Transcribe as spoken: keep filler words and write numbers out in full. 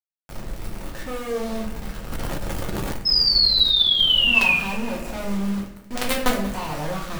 คือหมอคะหนูคงไม่ได้เป็นต่อแล้วล่ะค่ะ